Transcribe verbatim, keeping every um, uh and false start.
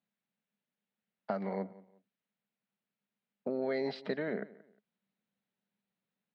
あの、応援してる